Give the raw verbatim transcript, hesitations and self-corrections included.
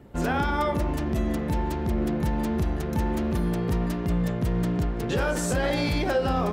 Now, just say hello.